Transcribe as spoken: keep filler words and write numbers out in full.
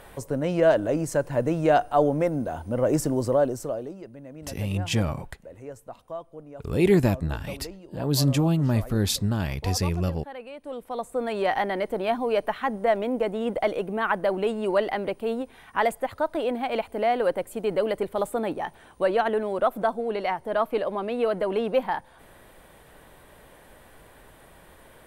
الفلسطينية ليست هدية أو منة من رئيس الوزراء الإسرائيلي بنيامين نتنياهو بل هي استحقاق. Later that night, I was enjoying my first night as a level. الخارجية الفلسطينية أن نتنياهو يتحدى من جديد الإجماع الدولي والأمريكي على استحقاق إنهاء الاحتلال وتجسيد الدولة الفلسطينية ويعلن رفضه للاعتراف الأممي والدولي بها.